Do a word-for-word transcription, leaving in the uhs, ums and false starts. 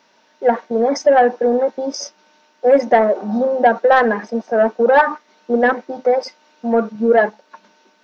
La finestra del primer pis és de llinda plana sense decorar i l'ampit és motllurat.